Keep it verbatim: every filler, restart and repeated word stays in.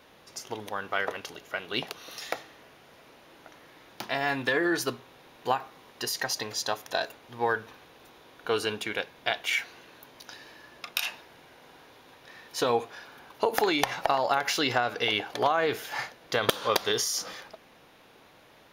It's a little more environmentally friendly. And there's the black, disgusting stuff that the board goes into to etch. So hopefully I'll actually have a live demo of this